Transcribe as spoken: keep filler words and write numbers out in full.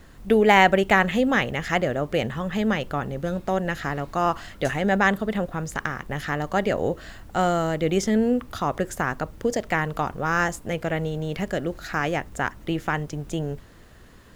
ดูแลบริการให้ใหม่นะคะเดี๋ยวเราเปลี่ยนห้องให้ใหม่ก่อนในเบื้องต้นนะคะแล้วก็เดี๋ยวให้แม่บ้านเข้าไปทำความสะอาดนะคะแล้วก็เดี๋ยวเอ่อเดี๋ยวดิฉันขอปรึกษากับผู้จัดการก่อนว่าในกรณีนี้ถ้าเกิดลูกค้าอยากจะรีฟันจริงๆ